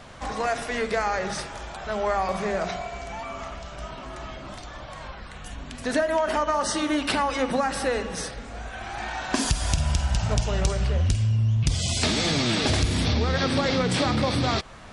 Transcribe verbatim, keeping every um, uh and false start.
What's left for you guys? Then we're out here. Does anyone have our C D Count Your Blessings? Go play a wicked. We're gonna play you a track off that.